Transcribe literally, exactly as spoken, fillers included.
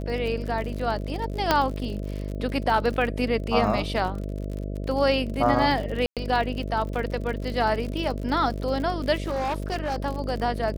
पे रेलगाड़ी जो आती है ना अपने गांव की, जो किताबें पढ़ती रहती है हाँ हमेशा, तो वो एक दिन है ना हाँ रेलगाड़ी किताब पढ़ते पढ़ते जा रही थी अपना, तो है ना उधर शो ऑफ कर रहा था वो गधा जाके